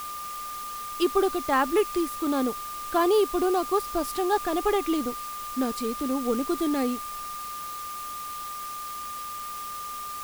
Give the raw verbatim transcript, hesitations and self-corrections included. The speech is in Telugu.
ఇప్పుడొక టాబ్లెట్ తీసుకున్నాను, కానీ ఇప్పుడు నాకు స్పష్టంగా కనపడట్లేదు. నా చేతులు వణుకుతున్నాయి.